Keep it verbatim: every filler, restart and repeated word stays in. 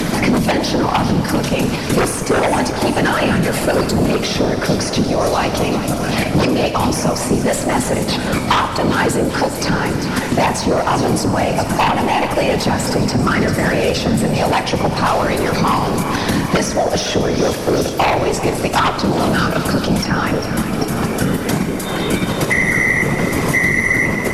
The conventional oven cooking, you'll still want to keep an eye on your food to make sure it cooks to your liking. You may also see this message, optimizing cook time. That's your oven's way of automatically adjusting to minor variations in the electrical power in your home. This will assure your food always gets the optimal amount of cooking time.